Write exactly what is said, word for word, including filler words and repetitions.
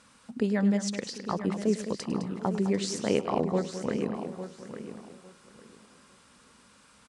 I'll be your mistress. I'll be faithful to you. I'll be your slave. I'll work for you.